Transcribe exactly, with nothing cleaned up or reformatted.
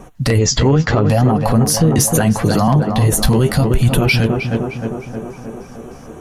Der Historiker Werner Conze ist sein Cousin, der Historiker Peter Schött.